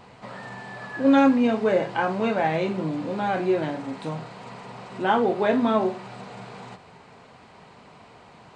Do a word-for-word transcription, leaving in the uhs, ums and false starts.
una mi we amwera enu una riera buto la wo we ma o